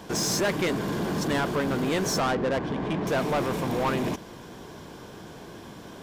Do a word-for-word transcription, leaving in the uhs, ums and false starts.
the second snap ring on the inside that actually keeps that lever from wanting to